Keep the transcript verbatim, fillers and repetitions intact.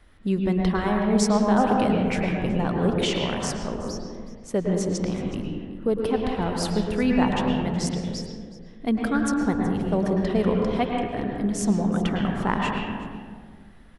"You've been tiring yourself out again tramping that lake shore, I suppose," said Missus Danby, who had kept house for three bachelor ministers, and consequently felt entitled to hector them in a somewhat maternal fashion.